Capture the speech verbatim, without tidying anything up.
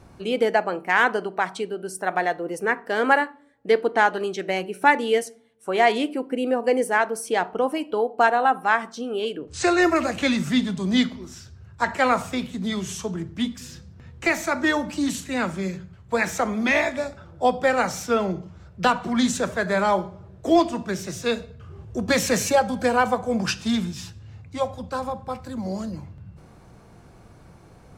Líder da bancada do Partido dos Trabalhadores na Câmara, deputado Lindbergh Farias, foi aí que o crime organizado se aproveitou para lavar dinheiro. Você lembra daquele vídeo do Nicolas? Aquela fake news sobre Pix? Quer saber o que isso tem a ver com essa mega operação da Polícia Federal contra o P C C? O P C C adulterava combustíveis e ocultava patrimônio.